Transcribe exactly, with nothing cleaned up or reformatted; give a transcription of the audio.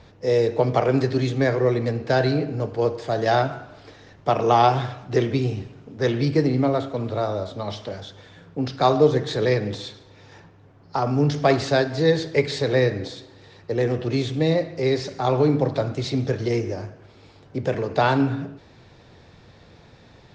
Eh, quan parlem de turisme agroalimentari no pot fallar parlar del vi, del vi que tenim a les contrades nostres. Uns caldos excel·lents, amb uns paisatges excel·lents. L'enoturisme és algo importantíssim per Lleida i, per tant,